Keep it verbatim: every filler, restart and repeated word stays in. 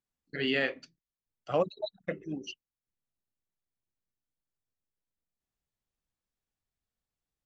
جريات. فهو ده اللي ما بحبوش.